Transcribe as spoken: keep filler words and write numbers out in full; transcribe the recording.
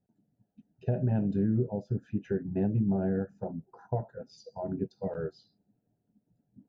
Katmandu also featured Mandy Meyer from Crocus on guitars.